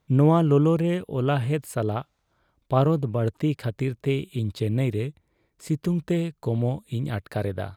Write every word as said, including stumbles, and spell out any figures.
ᱱᱚᱶᱟ ᱞᱚᱞᱚᱨᱮ ᱚᱞᱟᱦᱮᱫ ᱥᱟᱞᱟᱜ ᱯᱟᱨᱚᱫ ᱵᱟᱹᱲᱛᱤ ᱠᱷᱟᱹᱛᱤᱨᱛᱮ ᱤᱧ ᱪᱮᱱᱱᱟᱭ ᱨᱮ ᱥᱤᱛᱩᱝᱛᱮ ᱠᱚᱢᱚᱜ ᱤᱧ ᱟᱴᱠᱟᱨ ᱮᱫᱟ ᱾